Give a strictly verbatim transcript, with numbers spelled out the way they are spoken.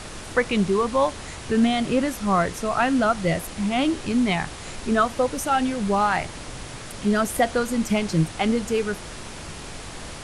freaking doable, but man, it is hard. So I love this. Hang in there. You know, focus on your why. You know, set those intentions. End of day reflection.